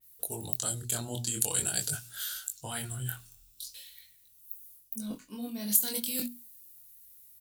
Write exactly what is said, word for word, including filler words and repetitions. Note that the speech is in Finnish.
kulma tai mikä motivoi näitä vainoja? No mun mielestä ainakin